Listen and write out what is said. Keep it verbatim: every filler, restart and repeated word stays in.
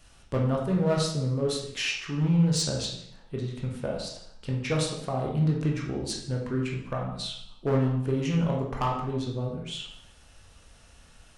But nothing less than the most extreme necessity, it is confessed, can justify individuals in a breach of promise, or an invasion of the properties of others.